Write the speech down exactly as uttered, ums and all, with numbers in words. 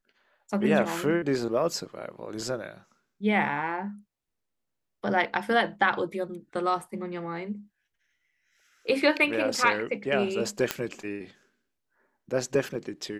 But Something's yeah, wrong. food is about survival, isn't it? Yeah. But like I feel like that would be on the last thing on your mind. If you're Yeah, thinking so yeah, that's tactically, definitely that's definitely too